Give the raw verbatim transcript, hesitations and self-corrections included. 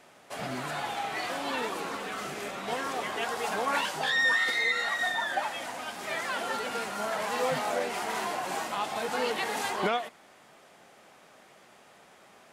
No.